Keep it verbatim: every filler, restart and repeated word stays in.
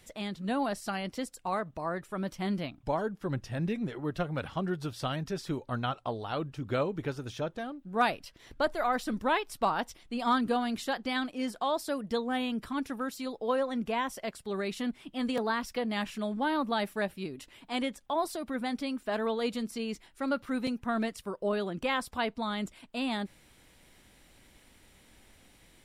And NOAA scientists are barred from attending. Barred from attending? We're talking about hundreds of scientists who are not allowed to go because of the shutdown? Right. But there are some bright spots. The ongoing shutdown is also delaying controversial oil and gas exploration in the Alaska National Wildlife Refuge. And it's also preventing federal agencies from approving permits for oil and gas pipelines and